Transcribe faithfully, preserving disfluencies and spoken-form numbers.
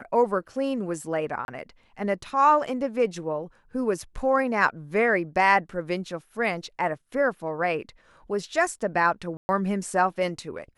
Overclean was laid on it, and a tall individual who was pouring out very bad provincial French at a fearful rate was just about to worm himself into it.